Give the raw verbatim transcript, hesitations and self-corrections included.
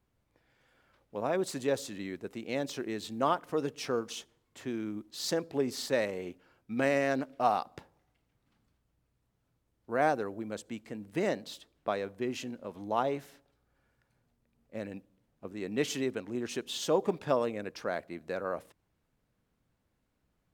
Well, I would suggest to you that the answer is not for the church to simply say, man up. Rather, we must be convinced by a vision of life and an, of the initiative and leadership so compelling and attractive that our